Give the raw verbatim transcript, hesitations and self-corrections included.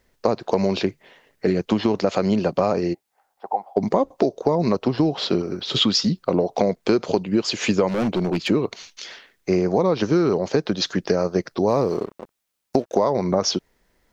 pas de quoi manger. Il y a toujours de la famine là-bas et je comprends pas pourquoi on a toujours ce, ce souci alors qu'on peut produire suffisamment de nourriture. Et voilà, je veux en fait discuter avec toi euh, pourquoi on a ce